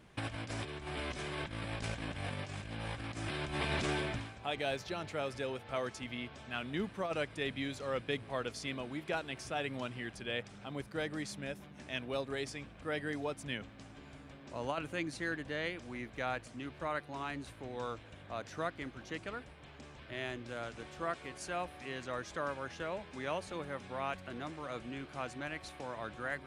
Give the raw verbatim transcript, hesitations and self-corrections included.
Hi guys, John Trousdale with Power T V. Now, new product debuts are a big part of SEMA. We've got an exciting one here today. I'm with Gregory Smith and Weld Racing. Gregory, what's new? Well, a lot of things here today. We've got new product lines for uh, truck in particular. And uh, the truck itself is our star of our show. We also have brought a number of new cosmetics for our drag